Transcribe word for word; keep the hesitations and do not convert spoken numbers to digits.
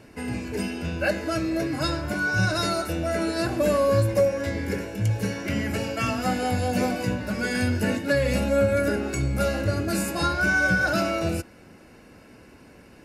That London house where I was born, even now the memories linger, but I'm a smile.